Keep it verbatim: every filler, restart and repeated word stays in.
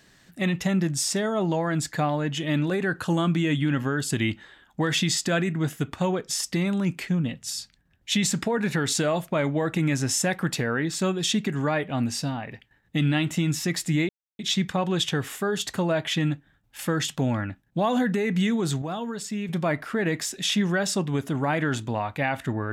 and attended Sarah Lawrence College and later Columbia University, where she studied with the poet Stanley Kunitz. She supported herself by working as a secretary so that she could write on the side. In nineteen sixty-eight, she published her first collection, Firstborn. While her debut was well received by critics, she wrestled with the writer's block afterward.